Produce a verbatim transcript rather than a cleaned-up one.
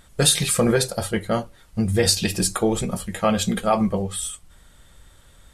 Östlich von Westafrika und westlich des Großen Afrikanischen Grabenbruchs.